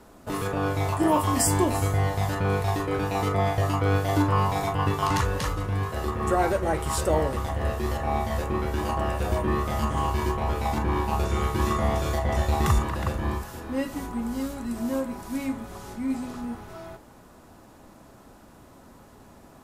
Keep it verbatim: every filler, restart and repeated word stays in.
Get off my stuff. Drive it like you stole it. Method renewed is not agreed with using